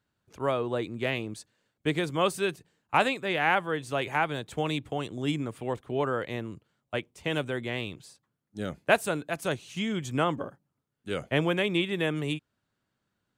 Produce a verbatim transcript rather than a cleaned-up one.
throw late in games because most of it, I think they average like having a twenty point lead in the fourth quarter in like ten of their games. Yeah, that's a that's a huge number. Yeah, and when they needed him, he